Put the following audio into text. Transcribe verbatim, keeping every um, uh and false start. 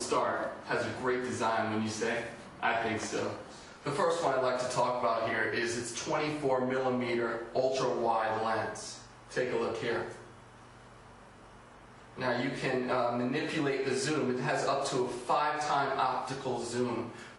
Start has a great design, when you say? I think so. The first one I'd like to talk about here is its twenty-four millimeter ultra-wide lens. Take a look here. Now you can uh, manipulate the zoom. It has up to a five time optical zoom,